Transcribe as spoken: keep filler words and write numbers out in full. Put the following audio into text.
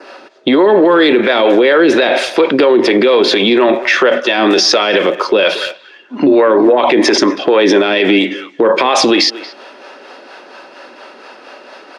You're worried about where is that foot going to go so you don't trip down the side of a cliff or walk into some poison ivy or possibly